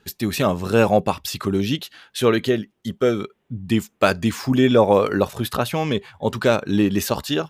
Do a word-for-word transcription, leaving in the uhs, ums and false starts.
C'était aussi un vrai rempart psychologique sur lequel ils peuvent déf- pas défouler leur, leur frustration, mais en tout cas les, les sortir